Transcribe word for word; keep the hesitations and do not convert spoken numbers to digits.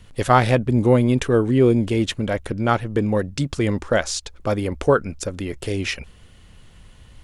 If I had been going into a real engagement, I could not have been more deeply impressed by the importance of the occasion.